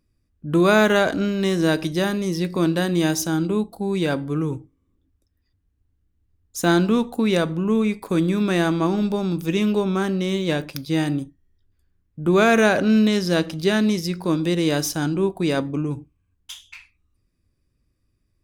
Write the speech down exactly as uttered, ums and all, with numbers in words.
Duara nne za kijani ziko ndani ya sanduku ya blue. Sanduku ya blue iko nyuma ya maumbo mviringo manne ya kijani. Duara nne za kijani ziko mbele ya sanduku ya blue.